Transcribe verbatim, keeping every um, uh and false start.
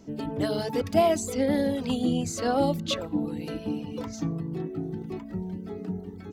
You know the destinies of choice.